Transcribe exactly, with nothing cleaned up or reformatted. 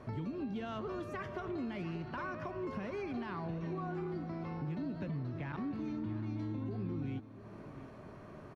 Dũng dở xác thân này ta không thể nào quên những tình cảm thiêng liêng của người.